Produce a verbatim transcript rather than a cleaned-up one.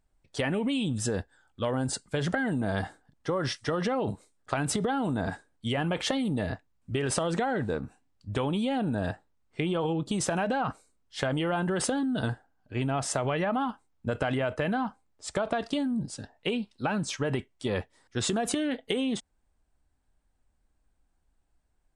Keanu Reeves, Lawrence Fishburne, George Giorgio, Clancy Brown, Ian McShane, Bill Skarsgård, Donnie Yen, Hiroyuki Sanada, Shamir Anderson, Rina Sawayama, Natalia Tena, Scott Adkins et Lance Reddick. Je suis Mathieu et